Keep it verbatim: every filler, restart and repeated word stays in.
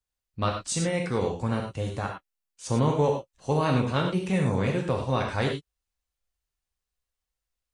マッチメイクを行っていた。その後、ホアの管理権を得るとホア開